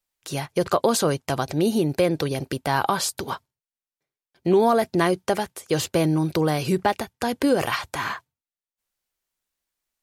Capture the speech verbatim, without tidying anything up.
merkkiä, jotka osoittavat, mihin pentujen pitää astua. Nuolet näyttävät, jos pennun tulee hypätä tai pyörähtää.